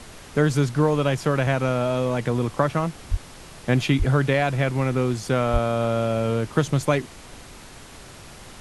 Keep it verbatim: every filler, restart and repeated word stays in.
there's this girl that I sort of had a like a little crush on, and she her dad had one of those uh, Christmas light